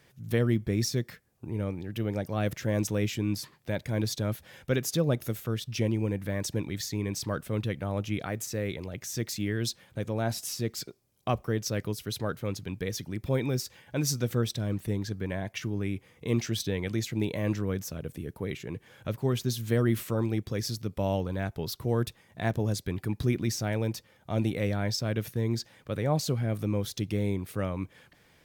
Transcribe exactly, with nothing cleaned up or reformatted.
very basic. You know, you're doing like live translations, that kind of stuff. But it's still like the first genuine advancement we've seen in smartphone technology, I'd say, in like six years. Like the last six upgrade cycles for smartphones have been basically pointless. And this is the first time things have been actually interesting, at least from the Android side of the equation. Of course, this very firmly places the ball in Apple's court. Apple has been completely silent on the A I side of things, but they also have the most to gain from